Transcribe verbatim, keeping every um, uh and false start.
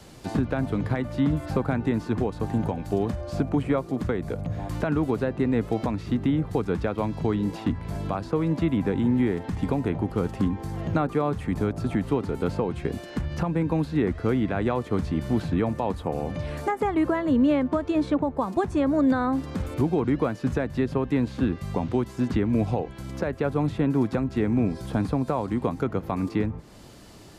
只是单纯开机收看电视或收听广播是不需要付费的，但如果在店内播放 C D 或者加装扩音器，把收音机里的音乐提供给顾客听，那就要取得词曲作者的授权。唱片公司也可以来要求给付使用报酬哦。那在旅馆里面播电视或广播节目呢？如果旅馆是在接收电视、广播之节目后，再加装线路将节目传送到旅馆各个房间。